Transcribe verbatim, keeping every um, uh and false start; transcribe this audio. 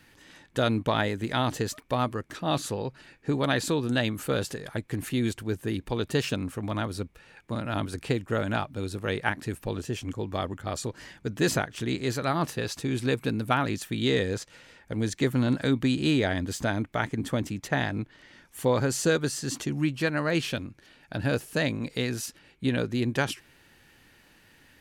done by the artist Barbara Castle, who, when I saw the name first, I confused with the politician from when I was a when I was a kid growing up. There was a very active politician called Barbara Castle. But this actually is an artist who's lived in the valleys for years and was given an O B E, I understand, back in twenty ten for her services to regeneration. And her thing is, you know, the industrial...